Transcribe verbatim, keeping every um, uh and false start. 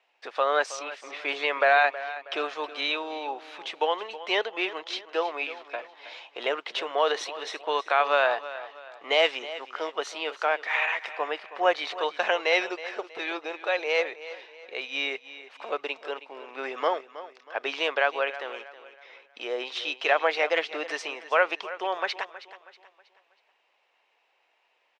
Você falando assim me fez lembrar que eu joguei o futebol no Nintendo mesmo, antigão mesmo, cara. Eu lembro que tinha um modo assim que você colocava neve no campo assim, eu ficava, caraca, como é que pode? Eles colocaram neve no campo, tô jogando com a neve. E aí eu ficava brincando com o meu irmão, acabei de lembrar agora aqui também. E a gente criava umas regras doidas assim, bora ver quem toma mais ca...